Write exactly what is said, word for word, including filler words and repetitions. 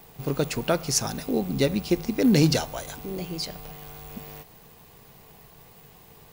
का छोटा किसान है वो जैविक खेती पे नहीं जा पाया नहीं जा पाया